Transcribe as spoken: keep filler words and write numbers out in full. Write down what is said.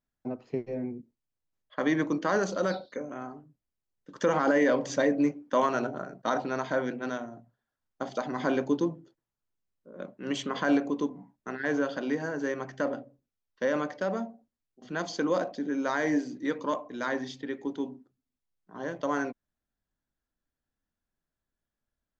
أنا بخير. حبيبي، كنت عايز أسألك آه، تقترح عليا أو تساعدني. طبعا أنا أنت عارف إن أنا حابب إن أنا أفتح محل كتب. آه، مش محل كتب، أنا عايز أخليها زي مكتبة. فهي مكتبة، وفي نفس الوقت اللي عايز يقرأ، اللي عايز يشتري كتب معايا طبعا.